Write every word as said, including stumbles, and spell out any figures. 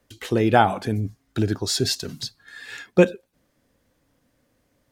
played out in political systems. But